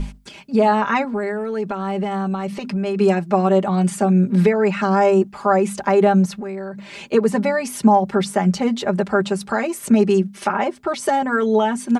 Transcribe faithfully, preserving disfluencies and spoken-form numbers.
Yeah, I rarely buy them. I think maybe I've bought it on some very high priced items where it was a very small percentage of the purchase price, maybe five percent or less in the